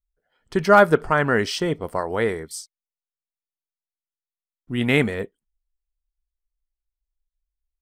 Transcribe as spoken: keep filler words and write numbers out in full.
to drive the primary shape of our waves. Rename it